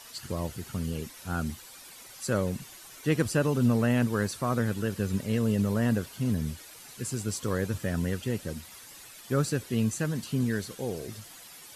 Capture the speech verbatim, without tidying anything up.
It's twelve to twenty-eight. Um, so Jacob settled in the land where his father had lived as an alien, the land of Canaan. This is the story of the family of Jacob. Joseph, being seventeen years old,